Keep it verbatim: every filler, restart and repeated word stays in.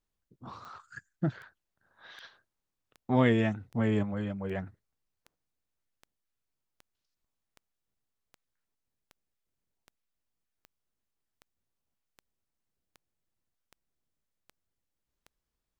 Muy bien, muy bien, muy bien, muy bien.